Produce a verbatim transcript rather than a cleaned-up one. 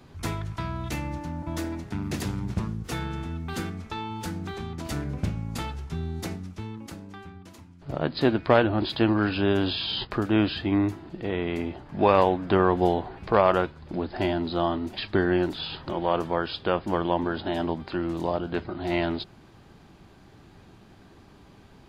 I'd say the Pride of Hunts Timbers is producing a well durable product with hands-on experience. A lot of our stuff, our lumber is handled through a lot of different hands.